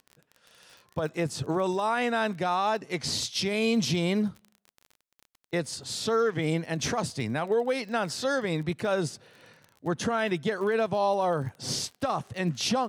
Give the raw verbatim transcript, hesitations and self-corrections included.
But it's relying on God, exchanging, it's serving and trusting. Now, we're waiting on serving because we're trying to get rid of all our stuff and junk